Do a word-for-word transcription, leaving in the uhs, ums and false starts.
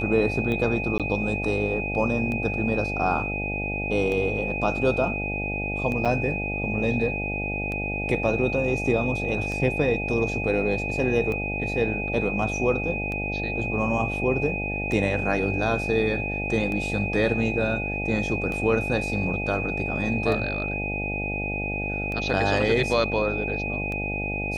primer, ese primer capítulo donde te ponen de primeras a eh, Patriota, Homelander, Homelander, que Patriota es, digamos, el jefe de todos los superhéroes. Es el héroe, es el héroe más fuerte, sí. El superhéroe más fuerte. Tiene rayos láser, tiene visión térmica, tiene super fuerza, es inmortal prácticamente. Vale, vale. O sea que son ese tipo de poderes, ¿no?